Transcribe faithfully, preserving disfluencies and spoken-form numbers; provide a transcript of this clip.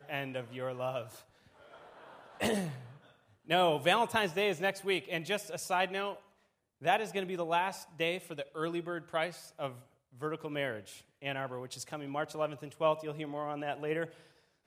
end of your love. No, Valentine's Day is next week. And just a side note, that is going to be the last day for the early bird price of Vertical Marriage, Ann Arbor, which is coming March eleventh and twelfth. You'll hear more on that later.